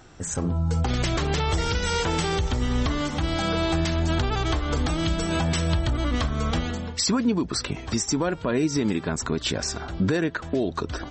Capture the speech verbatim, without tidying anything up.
الصمت. Сегодня в выпуске. Фестиваль поэзии американского часа. Дерек Олкотт.